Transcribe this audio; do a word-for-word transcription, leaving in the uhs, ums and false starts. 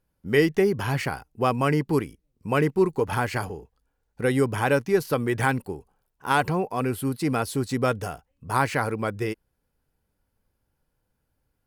मेइतेई भाषा वा मणिपुरी मणिपुरको भाषा हो र यो भारतीय संविधानको आठौँ अनुसूचीमा सूचीबद्ध भाषाहरूमध्ये